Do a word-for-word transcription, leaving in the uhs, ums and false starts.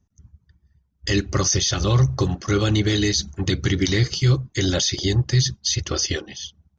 El procesador comprueba niveles de privilegio en las siguientes situaciones.